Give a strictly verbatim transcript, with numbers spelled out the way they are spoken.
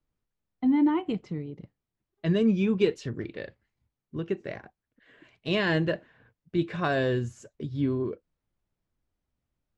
And then I get to read it. And then you get to read it. Look at that. And because you